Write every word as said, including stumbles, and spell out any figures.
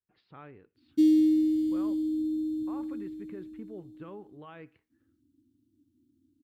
science? Well, often it's because people don't like